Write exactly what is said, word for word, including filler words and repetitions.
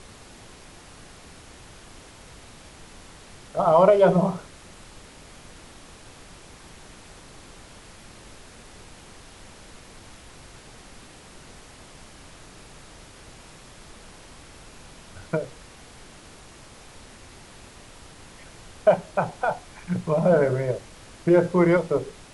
Ah, ahora ya no. Madre mía. Sí, es curioso.